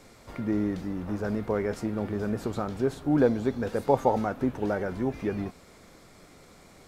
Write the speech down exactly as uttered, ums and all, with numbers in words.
des, des, des années progressives, donc les années soixante-dix, où la musique n'était pas formatée pour la radio, puis il y a des